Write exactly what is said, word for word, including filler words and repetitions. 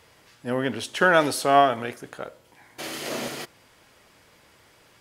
And we're going to just turn on the saw and make the cut.